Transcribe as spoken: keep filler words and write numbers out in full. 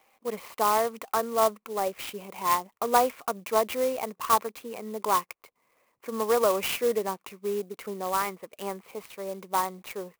What a starved, unloved life she had had, a life of drudgery and poverty and neglect, for Marilla was shrewd enough to read between the lines of Anne's history and divine truth.